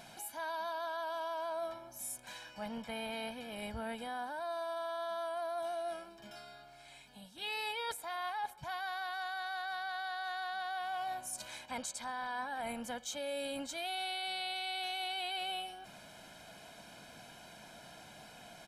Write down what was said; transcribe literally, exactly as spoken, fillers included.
house when they were young. Years have passed and times are changing.